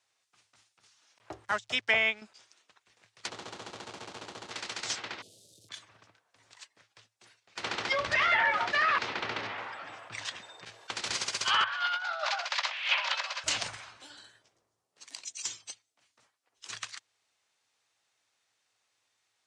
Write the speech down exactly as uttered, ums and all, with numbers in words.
Housekeeping. You better stop!